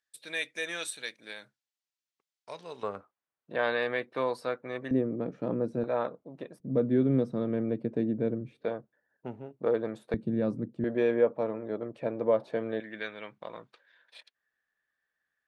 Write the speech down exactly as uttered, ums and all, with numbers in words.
Üstüne ekleniyor sürekli. Allah Allah. Yani emekli olsak ne bileyim ben şu an mesela ge- diyordum ya sana memlekete giderim işte. Hı hı. Böyle müstakil yazlık gibi bir ev yaparım diyordum. Kendi bahçemle ilgilenirim falan.